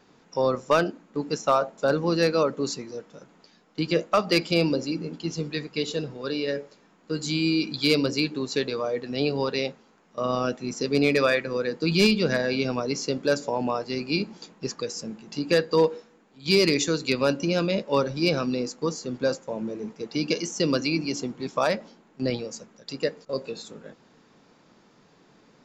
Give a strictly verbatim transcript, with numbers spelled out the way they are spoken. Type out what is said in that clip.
और one two के साथ ट्वेल्व हो जाएगा और टू सिक्स और ट्वेल्व। ठीक है, अब देखें मज़ीद इनकी सिंप्लीफिकेशन हो रही है तो जी ये मज़ीद टू से डिवाइड नहीं हो रहे, थ्री से भी नहीं डिवाइड हो रहे, तो यही जो है ये हमारी सिंपलेस्ट फॉर्म आ जाएगी इस क्वेश्चन की। ठीक है, तो ये रेशोज़ गिवन थी हमें और ये हमने इसको सिंपलेस्ट फॉर्म में लिख दिया। ठीक है, इससे मज़ीद ये सिंप्लीफाई नहीं हो सकता। ठीक है, ओके स्टूडेंट।